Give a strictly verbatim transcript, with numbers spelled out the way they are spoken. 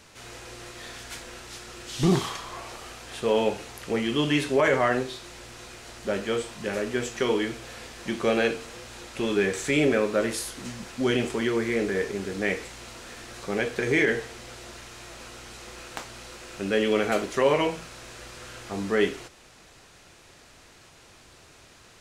So when you do this wire harness that just that I just showed you, you connect to the female that is waiting for you here in the in the neck. Connect it here, and then you're gonna have the throttle and brake.